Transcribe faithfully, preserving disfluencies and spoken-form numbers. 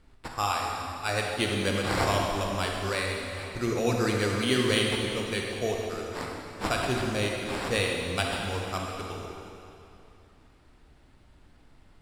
I, I had given them a sample of my brain through ordering a rearrangement of their quarters, such as made the stay much more comfortable.